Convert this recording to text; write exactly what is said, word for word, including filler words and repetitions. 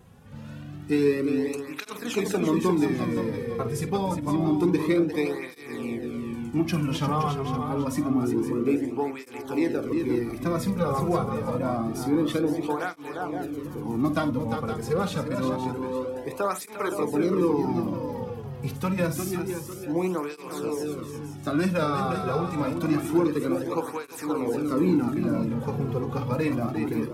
Eh, Ricardo Estrella hizo un montón de... participó con un montón de gente. Muchos lo llamaban algo así como el David Bowie de la historieta, porque estaba siempre a la vanguardia. Ahora, si bien ya era un tipo grande, o no tanto como para que se vaya, pero estaba siempre proponiendo historias muy novedosas. Tal vez la, la última historia fuerte que nos dejó fue el siglo del Camino, que la dibujó junto a Lucas Varela.